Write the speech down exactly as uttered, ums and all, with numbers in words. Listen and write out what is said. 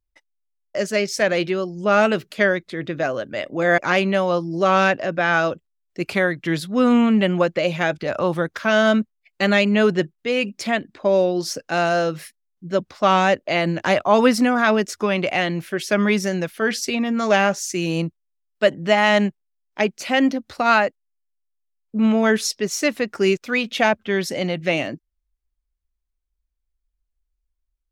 As I said, I do a lot of character development where I know a lot about the character's wound and what they have to overcome. And I know the big tent poles of the plot, and I always know how it's going to end. For some reason, the first scene and the last scene. But then I tend to plot more specifically three chapters in advance.